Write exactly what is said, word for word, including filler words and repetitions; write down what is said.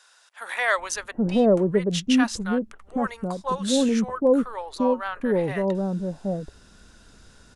Her hair was of a her deep, was rich, of a deep chestnut, rich but warning chestnut, close, warning short close, curls, short all, around curls all around her head.